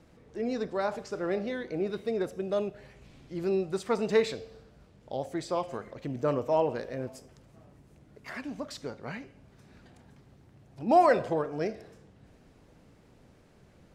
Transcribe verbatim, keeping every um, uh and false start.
Any of the graphics that are in here, any of the thing that's been done, even this presentation, all free software. It can be done with all of it, and it's, it kind of looks good, right? More importantly,